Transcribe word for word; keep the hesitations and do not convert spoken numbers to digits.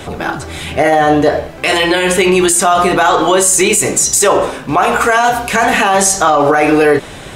about. And and another thing he was talking about was seasons. So Minecraft kind of has a regular